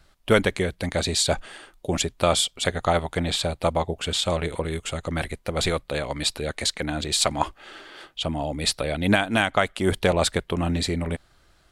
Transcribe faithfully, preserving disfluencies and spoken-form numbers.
työntekijöiden käsissä, kun sitten taas sekä Kaivokenissä että Abakuksessa oli, oli yksi aika merkittävä sijoittaja-omistaja, keskenään siis sama, sama omistaja. Niin nämä, nämä kaikki yhteenlaskettuna, niin siinä oli